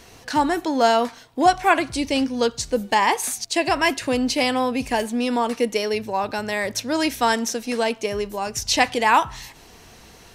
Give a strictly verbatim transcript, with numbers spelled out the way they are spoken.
Comment below what product you think looked the best. Check out my twin channel because me and Monica daily vlog on there. It's really fun, so if you like daily vlogs, check it out.